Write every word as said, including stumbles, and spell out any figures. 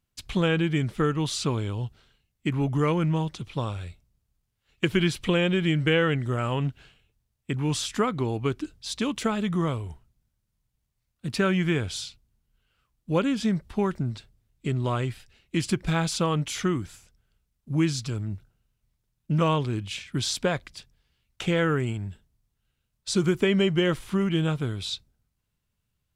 If it's planted in fertile soil, it will grow and multiply. If it is planted in barren ground, it will struggle but still try to grow. I tell you this, what is important in life is to pass on truth, wisdom, knowledge, respect, caring, so that they may bear fruit in others.